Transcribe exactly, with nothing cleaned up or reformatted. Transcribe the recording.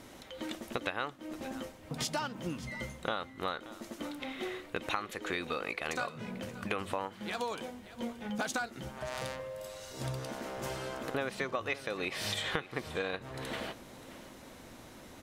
What the hell? Verstanden! Oh, right. The Panther crew, but it kind of got done for. Jawohl! Verstanden! And then we still got this at least. With the